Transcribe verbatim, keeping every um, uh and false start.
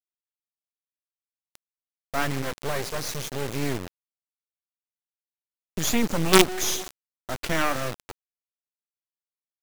Finding their place. Let's just review. We've seen from Luke's account of